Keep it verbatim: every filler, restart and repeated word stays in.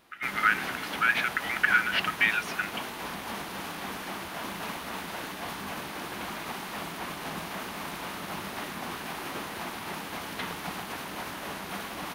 beeinflusst, welche Atomkerne stabil sind.